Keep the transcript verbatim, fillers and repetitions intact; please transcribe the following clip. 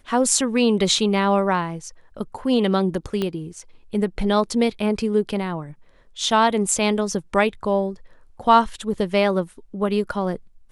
How serene does she now arise, a queen among the Pleiades, in the penultimate antelucan hour, shod in sandals of bright gold, coiffed with a veil of, what do you call it,